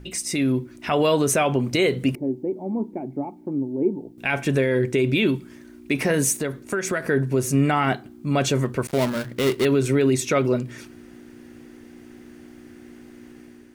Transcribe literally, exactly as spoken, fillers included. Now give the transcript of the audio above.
speaks to how well this album did, because they almost got dropped from the label after their debut, because their first record was not much of a performer. It, it was really struggling.